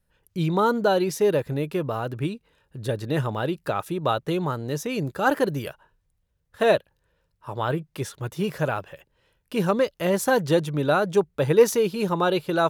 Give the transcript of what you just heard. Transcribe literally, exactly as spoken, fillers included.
ईमानदारी से रखने के बाद भी जज ने हमारी काफ़ी बातें मानने से इनकार कर दिया। खैर, हमारी किस्मत ही खराब है कि हमें ऐसा जज मिला जो पहले से ही हमारे खिलाफ़